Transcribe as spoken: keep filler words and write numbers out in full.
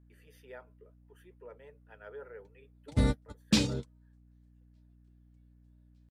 edifici ample, possiblement en haver reunit dues parcel·les